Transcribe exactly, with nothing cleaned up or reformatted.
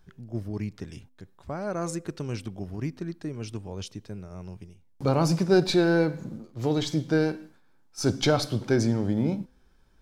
говорители. Каква е разликата между говорителите и между водещите на новини? Разликата е, че водещите са част от тези новини,